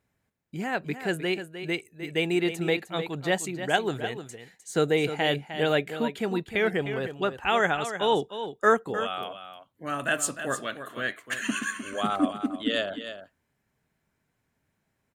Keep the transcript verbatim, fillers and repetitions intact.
Yeah, because, yeah, because they, they, they they needed they to make, to make Uncle Jesse, Jesse relevant. relevant. So they so had, they had they're like, they're who like, can who we pair him pair with? Him what with? powerhouse? What powerhouse? Oh, oh Urkel. Wow. wow. Wow, that wow, support, that support went quick. quick. Wow. wow. Yeah. Yeah.